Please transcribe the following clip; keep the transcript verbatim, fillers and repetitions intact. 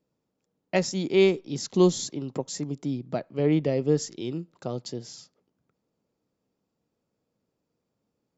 S E A is close in proximity but very diverse in cultures